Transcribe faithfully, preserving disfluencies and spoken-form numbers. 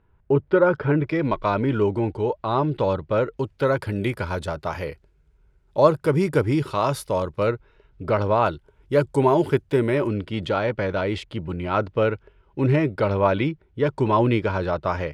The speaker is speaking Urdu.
اتراکھنڈ کے مقامی لوگوں کو عام طور پر اتراکھنڈی کہا جاتا ہے اور کبھی کبھی خاص طور پر گڑھوال یا کماؤں خطے میں ان کی جائے پیدائش کی بنیاد پر انہیں گڑھوالی یا کماؤنی کہا جاتا ہے۔